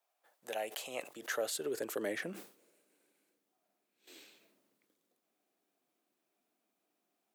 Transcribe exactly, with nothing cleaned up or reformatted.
that I can't be trusted with information.